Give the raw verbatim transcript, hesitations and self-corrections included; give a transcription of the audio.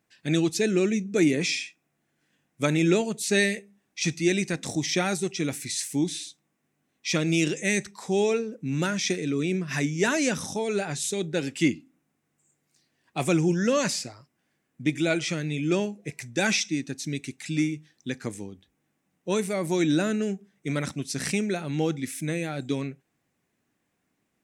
אני רוצה לא להתבייש, ואני לא רוצה שתהיה לי את התחושה הזאת של הפספוס, שאני אראה את כל מה שאלוהים היה יכול לעשות דרכי. אבל הוא לא עשה, בגלל שאני לא הקדשתי את עצמי ככלי לכבוד. אוי ואבוי לנו אם אנחנו צריכים לעמוד לפני האדון